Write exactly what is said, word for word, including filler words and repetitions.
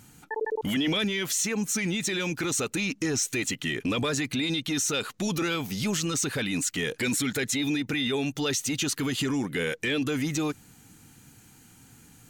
Внимание всем ценителям красоты и эстетики! На базе клиники Сахпудра в Южно-Сахалинске консультативный прием пластического хирурга, эндовидео...